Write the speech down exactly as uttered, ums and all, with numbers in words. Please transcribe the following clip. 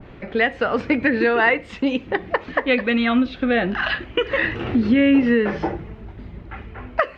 Kletsen als ik er zo uitzie. Ja, ik ben niet anders gewend. Jezus.